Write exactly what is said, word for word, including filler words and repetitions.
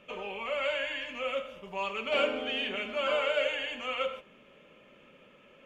War nämlich eine